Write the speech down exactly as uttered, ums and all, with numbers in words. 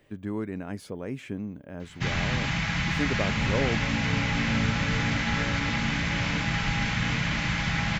to do it in isolation as well. And you think about Job.